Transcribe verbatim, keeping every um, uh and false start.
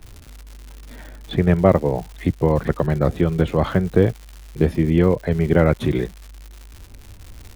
Sin embargo, y por recomendación de su agente, decidió emigrar a Chile.